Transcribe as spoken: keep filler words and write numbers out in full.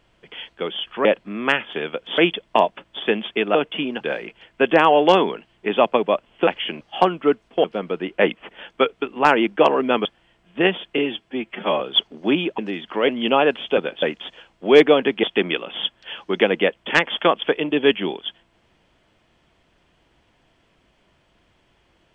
goes straight massive, straight up since eleven day. The Dow alone is up over one hundred points November the eighth. But, but Larry, you've got to remember, this is because we, in these great United States, we're going to get stimulus. We're going to get tax cuts for individuals.